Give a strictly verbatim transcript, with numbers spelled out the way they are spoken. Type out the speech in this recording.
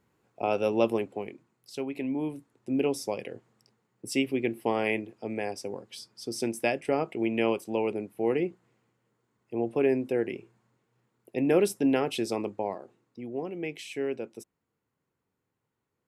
uh, the leveling point. So we can move the middle slider and see if we can find a mass that works. So since that dropped, we know it's lower than forty, and we'll put in thirty. And notice the notches on the bar. You want to make sure that the